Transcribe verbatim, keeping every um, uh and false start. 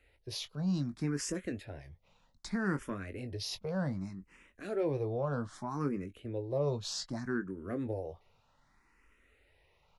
The scream came a second time. Terrified and despairing, and out over the water following it came a low, scattered rumble.